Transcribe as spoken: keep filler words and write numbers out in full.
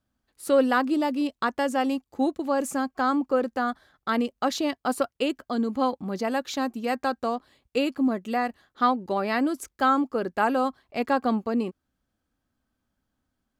so लागीं लागीं आतां जालीं खूब वर्सां काम करतां आनी अशें असो एक अनुभव म्हज्या लक्षांत येता तो एक म्हटल्यार हांव गोंयानूच काम करतालो एका कंपनीन